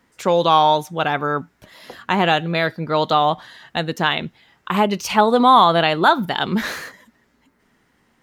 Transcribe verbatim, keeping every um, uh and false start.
troll dolls, whatever. I had an American Girl doll at the time. I had to tell them all that I loved them.